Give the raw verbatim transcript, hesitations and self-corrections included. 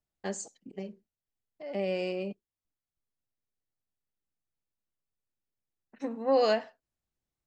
Assim, né? É, boa.